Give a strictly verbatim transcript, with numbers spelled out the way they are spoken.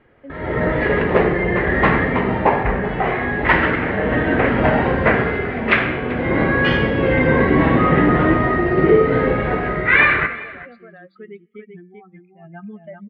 Connecté avec la montagne.